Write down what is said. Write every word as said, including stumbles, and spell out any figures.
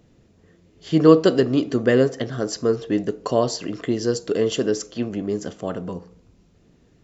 he noted the need to balance enhancements with the cost increases to ensure the scheme remains affordable